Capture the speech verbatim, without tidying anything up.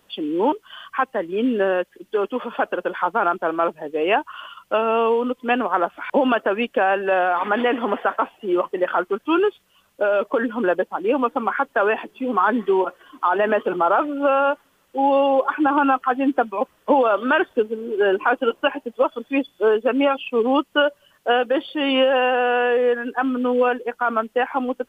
شنيون حتى لين توفى فتره الحضانه نتاع المرض هذايا. أه ونطمئنوا على صحة. هما تويك عملنا لهم الثقافي وقت اللي خلطوا لتونس، أه كلهم لاباس عليهم، فما حتى واحد فيهم عنده علامات المرض. أه واحنا هنا قاعدين نتبعوا. هو مركز الحجر الصحي تتوفر فيه جميع الشروط أه باش نأمنوا الإقامة نتاعهم.